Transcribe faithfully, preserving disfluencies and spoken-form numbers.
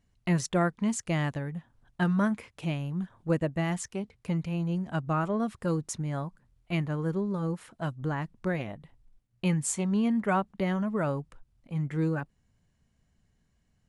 As darkness gathered, a monk came with a basket containing a bottle of goat's milk and a little loaf of black bread. And Simeon dropped down a rope and drew up